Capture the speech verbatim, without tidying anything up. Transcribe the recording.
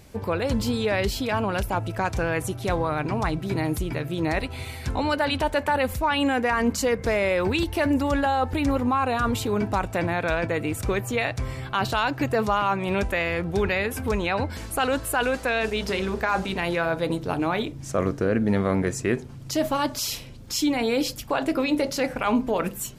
Cu colegii și anul ăsta a picat, zic eu, numai bine în zi de vineri. O modalitate tare faină de a începe weekendul, prin urmare am și un partener de discuție. Așa, câteva minute bune, spun eu. Salut, salut, D J Luca, bine ai venit la noi. Salutări, bine v-am găsit. Ce faci? Cine ești? Cu alte cuvinte, ce hram porți?